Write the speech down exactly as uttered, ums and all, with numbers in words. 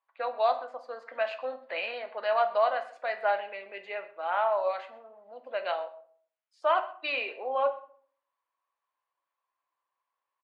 Porque eu gosto dessas coisas que mexem com o tempo, né? Eu adoro essas paisagens meio medieval, eu acho muito legal. Só que o